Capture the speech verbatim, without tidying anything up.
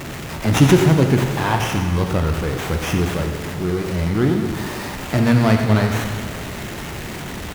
And she just had like this ashen look on her face, like she was like really angry. And then like when I